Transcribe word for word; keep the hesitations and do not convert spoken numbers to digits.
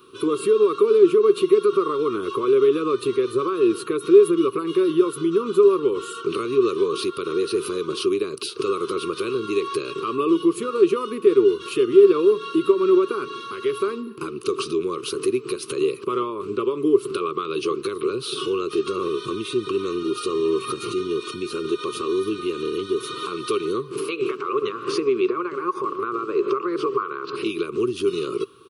Actuació de la colla jove Xiquets de Tarragona, colla vella dels Xiquets de Valls, Castellers de Vilafranca i els Minyons de l'Arbós. Ràdio l'Arbós i Penedès F M Subirats te la retransmetran en directe. Amb la locució de Jordi Tero, Xavier Lleó i com a novetat, aquest any... amb tocs d'humor satíric casteller. Però de bon gust. De la mà de Joan Carles. Hola, ¿qué tal? A mí siempre me han gustado los castillos. Mis antepasados vivían en ellos. Antonio. En Cataluña se vivirá una gran jornada de torres humanas. Y Glamour Junior.